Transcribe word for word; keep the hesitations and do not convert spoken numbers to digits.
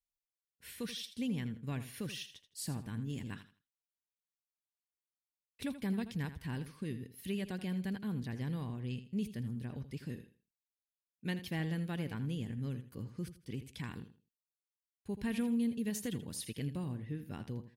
Förstlingen var först, sade Angela. Klockan var knappt halv sju fredagen den andra januari nittonhundraåttiosju. Men kvällen var redan nermörk och huttrigt kall. På perrongen i Västerås fick en barhuvad och